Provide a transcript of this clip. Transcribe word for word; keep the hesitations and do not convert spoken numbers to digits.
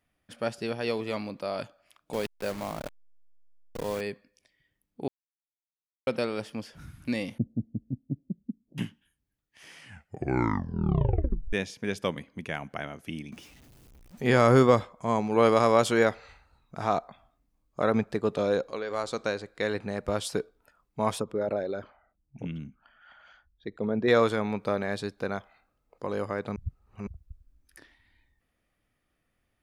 päästiin vähän jousiammuntaa koittamaan ja toi uudellesi, mut niin. Mites, mites Tomi, mikä on päivän fiilinki? Ihan hyvä. Aamulla oli vähän väsyjä. Vähän harmitti, kun toi oli vähän sateiset kelit, niin ei päästy maassa pyöräilemään. Mm. Sitten kun mentiin jousiammuntaan, niin ei sitten enää paljon haitannut.